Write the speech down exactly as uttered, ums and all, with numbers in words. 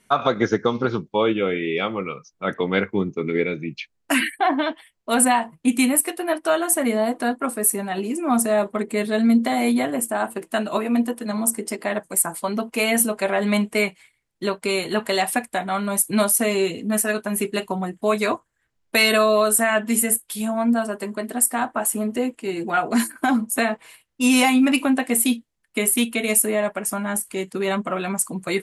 Ah, para que se compre su pollo y vámonos a comer juntos, le hubieras dicho. O sea, y tienes que tener toda la seriedad y todo el profesionalismo, o sea, porque realmente a ella le está afectando. Obviamente tenemos que checar pues a fondo qué es lo que realmente lo que lo que le afecta, ¿no? No es no sé, no es algo tan simple como el pollo, pero o sea, dices, ¿qué onda? O sea, te encuentras cada paciente que wow. O sea, y ahí me di cuenta que sí, que sí quería estudiar a personas que tuvieran problemas con pollo.